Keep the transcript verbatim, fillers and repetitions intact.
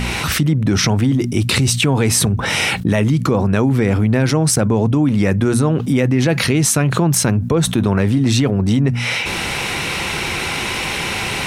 Philippe de Chanville et Christian Resson. La Licorne a ouvert une agence à Bordeaux il y a deux ans et a déjà créé cinquante-cinq postes dans la ville girondine.